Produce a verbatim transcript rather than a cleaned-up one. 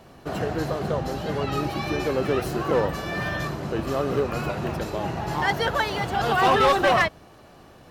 全队上下，我们台湾民一起见证了这个时刻。北京奥运会我们展现前方。那最后一个球队还是我们